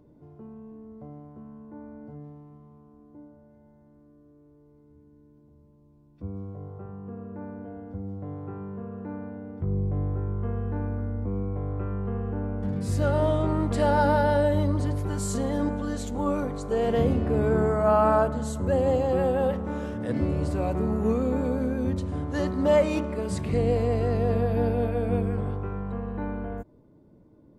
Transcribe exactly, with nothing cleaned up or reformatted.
Sometimes it's the simplest words that anchor our despair, and these are the words that make us care.